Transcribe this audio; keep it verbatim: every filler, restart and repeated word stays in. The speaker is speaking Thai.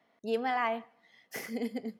ยิ้มอะไร